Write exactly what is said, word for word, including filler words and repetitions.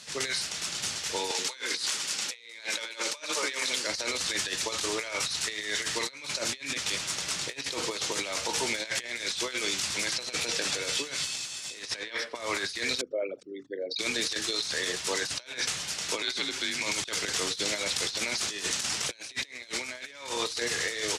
o jueves. En la Verapaz podríamos alcanzar los treinta y cuatro grados. Eh, recordemos también de que esto, pues por la poca humedad que hay en el suelo y con estas altas temperaturas, eh, estaría favoreciéndose para la proliferación de incendios eh, forestales. Por eso le pedimos mucha precaución a las personas que transiten en algún área o, se, eh,